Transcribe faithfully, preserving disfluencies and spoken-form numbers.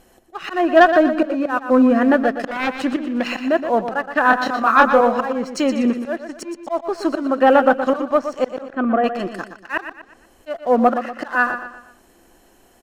waxaana igala qayb galaya aqoon-yahanada kala Jibril Maxamed oo baraka ah jaamacadda Ohio State University oo ku sugan magaalada Columbus ee dalka Mareykanka oo madax ka ah